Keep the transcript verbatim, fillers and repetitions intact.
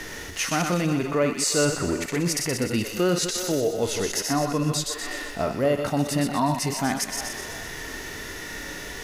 Travelling the Great Circle, which brings together the first four Osrix albums, uh, rare content, artifacts,